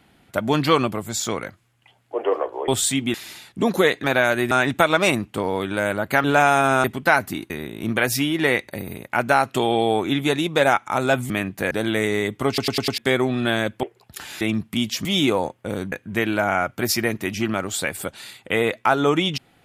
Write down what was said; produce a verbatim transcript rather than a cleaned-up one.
Buongiorno professore. Buongiorno a voi. Possibile. Dunque il Parlamento, il, la Camera dei Deputati eh, in Brasile eh, ha dato il via libera all'avvio delle procedure per un eh, impeachment eh, della Presidente Dilma Rousseff. Eh, all'origine